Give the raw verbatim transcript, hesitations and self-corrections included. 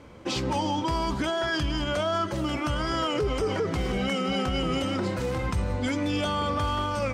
Bulduk ey ömrümüz dünyalar